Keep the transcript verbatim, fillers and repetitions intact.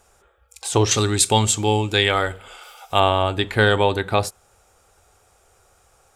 socially responsible. They are uh, they care about their customers.